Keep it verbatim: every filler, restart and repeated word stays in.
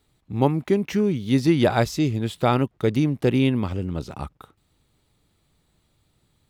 مُمکِن چھُ یہِ زِ یہِ آسہِ ہندوستانُک قٔدیٖم تریٖن محلَن منٛز اکھ۔